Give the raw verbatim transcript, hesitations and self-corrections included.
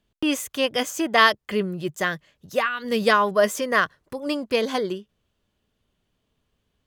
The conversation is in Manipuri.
ꯆꯤꯖꯀꯦꯛ ꯑꯁꯤꯗ ꯀ꯭ꯔꯤꯝꯒꯤ ꯆꯥꯡ ꯌꯥꯝꯅ ꯌꯥꯎꯕ ꯑꯁꯤꯅ ꯄꯨꯛꯅꯤꯡ ꯄꯦꯜꯍꯜꯂꯤ꯫